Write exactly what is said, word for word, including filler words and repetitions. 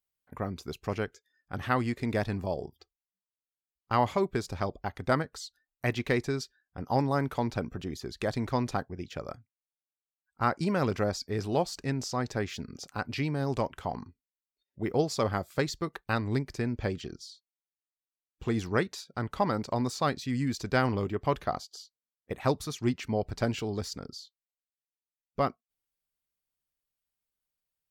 background to this project, and how you can get involved. Our hope is to help academics, educators, and online content producers get in contact with each other. Our email address is lostincitations at gmail dot com. We also have Facebook and LinkedIn pages. Please rate and comment on the sites you use to download your podcasts. It helps us reach more potential listeners. But